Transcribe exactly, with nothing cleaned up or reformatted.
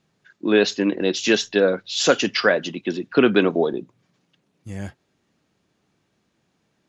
list, and, and it's just uh, such a tragedy because it could have been avoided. Yeah.